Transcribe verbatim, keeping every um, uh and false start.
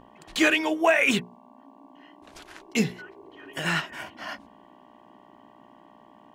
getting away!